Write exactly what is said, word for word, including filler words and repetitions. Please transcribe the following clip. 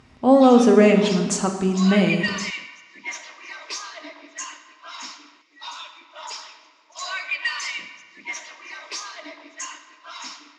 All those arrangements have been made.